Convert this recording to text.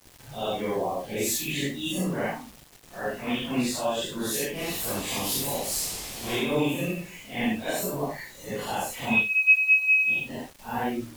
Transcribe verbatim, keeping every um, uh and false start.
of your Wild Place featured Ethan Brown, our twenty twenty scholarship recipient from Chauncey Falls. Way to go, Ethan, and best of luck in class twenty. I